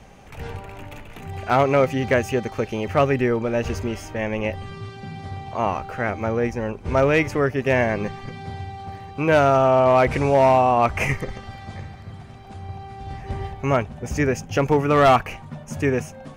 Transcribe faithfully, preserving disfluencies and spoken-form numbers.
I don't know if you guys hear the clicking. You probably do, but that's just me spamming it. Aw, oh, crap. My legs are my legs work again. No, I can walk. Come on, let's do this. Jump over the rock. Let's do this.